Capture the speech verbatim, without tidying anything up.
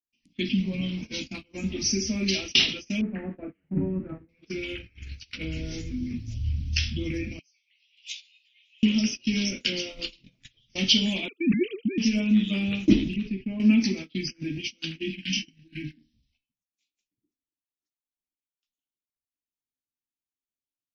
فکر می‌کنم تقریباً دو سه سالی از مدرسه رو فقط بچه‌ها در مورد دوره ناسی این هست که بچه‌ها بگیرن و دیگه تکرار نکنن توی زندگیشون دیگه میشون بودید.